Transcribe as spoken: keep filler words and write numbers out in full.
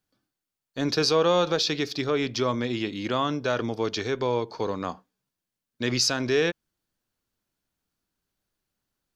انتظارات و شگفتی‌های جامعه ایران در مواجهه با کرونا. نویسنده